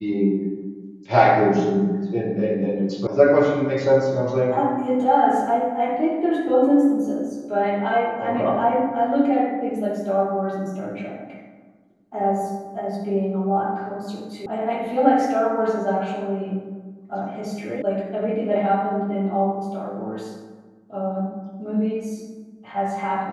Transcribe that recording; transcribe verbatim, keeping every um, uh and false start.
being packaged and, and, and, and explained. Does that question make sense? You know what I'm saying? Um, it does. I I think there's both instances, but I I mean, Okay. I I look at things like Star Wars and Star Trek as as being a lot closer to. I I feel like Star Wars is actually uh, history. Like everything that happened in all the Star Wars uh, movies has happened.